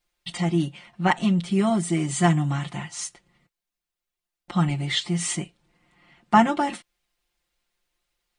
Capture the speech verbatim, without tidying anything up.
برتری و امتیاز زن و مرد است. پانوشت سه. بنابر